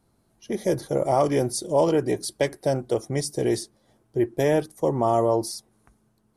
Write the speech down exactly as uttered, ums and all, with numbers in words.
She had her audience already expectant of mysteries, prepared for marvels.